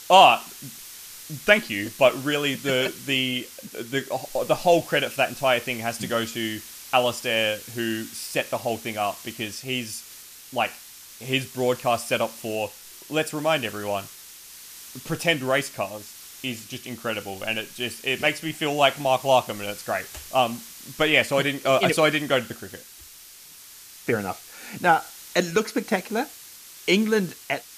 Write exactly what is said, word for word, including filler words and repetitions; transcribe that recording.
Oh, thank you. But really, the the the the whole credit for that entire thing has to go to Alistair, who set the whole thing up, because he's like his broadcast setup for, let's remind everyone, pretend race cars is just incredible, and it just it makes me feel like Mark Larkham, and it's great. Um, but yeah, so I didn't uh, so I didn't go to the cricket. Fair enough. Now, it looks spectacular. England at